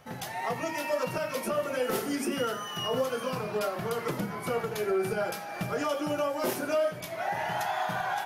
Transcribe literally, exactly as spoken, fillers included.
I'm looking for the Peckham Terminator. If he's here, I want his autograph, wherever the Peckham Terminator is at. Are y'all doing all right tonight?